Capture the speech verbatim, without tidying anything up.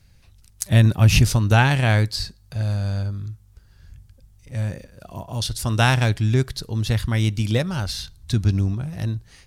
En als je van daaruit, uh, uh, als het van daaruit lukt om zeg maar je dilemma's te benoemen. En